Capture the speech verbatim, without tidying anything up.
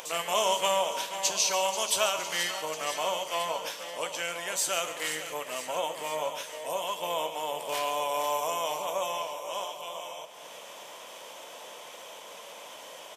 آقا چشامو تر میکنم آقا با گریه سر میکنم آقا آقا آقا